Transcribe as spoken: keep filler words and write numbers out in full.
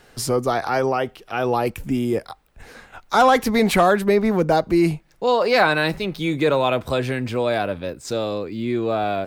So it's, I, I like I like the I like to be in charge. Maybe would that be? Well, yeah, and I think you get a lot of pleasure and joy out of it. So you uh,